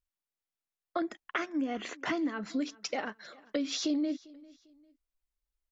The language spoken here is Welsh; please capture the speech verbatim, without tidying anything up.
Ond angerdd pennaf Lydia oedd llenyddiaeth.